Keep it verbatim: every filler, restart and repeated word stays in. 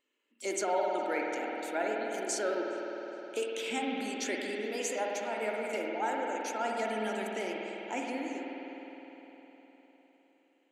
It's all the breakdowns, right? And so it can be tricky. You may say, I've tried everything. Why would I try yet another thing? I hear you.